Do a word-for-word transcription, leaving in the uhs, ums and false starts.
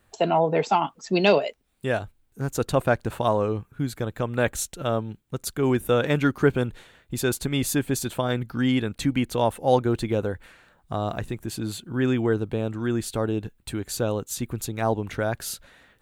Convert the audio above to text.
in all of their songs. We know it. Yeah, that's a tough act to follow. Who's going to come next? Um, let's go with uh, Andrew Crippen. He says, to me, Siv Fisted Fine, Greed, and Two Beats Off all go together. Uh, I think this is really where the band really started to excel at sequencing album tracks.